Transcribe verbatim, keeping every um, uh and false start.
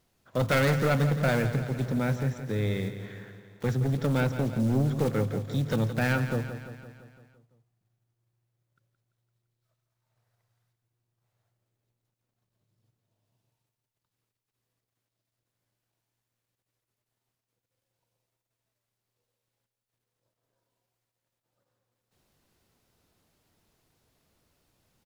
Otra vez probablemente para verte un poquito más, este, pues un poquito más con, con músculo, pero poquito, no tanto.